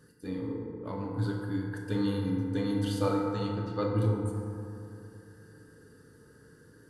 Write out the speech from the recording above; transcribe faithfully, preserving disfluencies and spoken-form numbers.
que tenha alguma coisa que, que tenha, que tenha interessado e que tenha cativado, por exemplo.